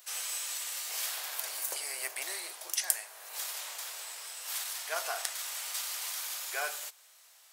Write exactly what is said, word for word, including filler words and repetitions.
E, e bine cu ce are? Gata. Gata.